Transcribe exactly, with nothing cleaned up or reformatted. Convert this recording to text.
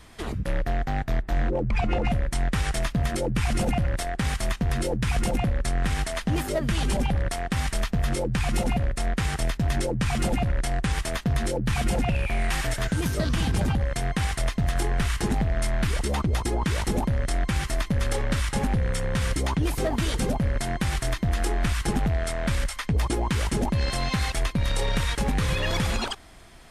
Mister V. Mister V. Mister V.